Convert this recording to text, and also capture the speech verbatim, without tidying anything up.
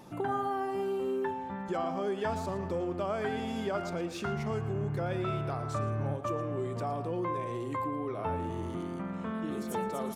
乖，也許一生到底，一切超出估計，但是我終會找到你鼓勵。